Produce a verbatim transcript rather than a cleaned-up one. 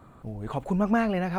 โอ้ยขอบคุณมากๆเลยนะครับ